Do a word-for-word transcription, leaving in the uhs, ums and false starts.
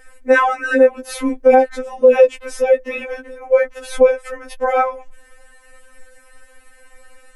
Now and then it would swoop back to the ledge beside David and wipe the sweat from its brow.